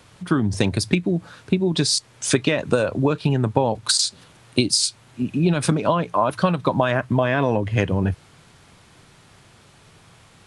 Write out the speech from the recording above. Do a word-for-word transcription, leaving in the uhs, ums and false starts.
boardroom thing, because people people just forget that working in the box, it's, you know, for me, I I've kind of got my my analog head on. If